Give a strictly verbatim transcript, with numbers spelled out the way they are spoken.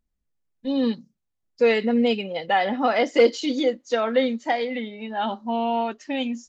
嗯，对，那么那个年代，然后 S H E、九令、蔡依林，然后 Twins